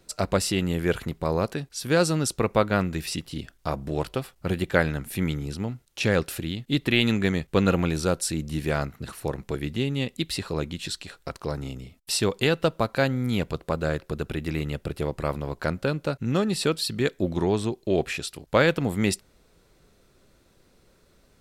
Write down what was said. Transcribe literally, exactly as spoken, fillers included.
Опасения Верхней Палаты связаны с пропагандой в сети абортов, радикальным феминизмом, child-free и тренингами по нормализации девиантных форм поведения и психологических отклонений. Все это пока не подпадает под определение противоправного контента, но несет в себе угрозу обществу. Поэтому вместе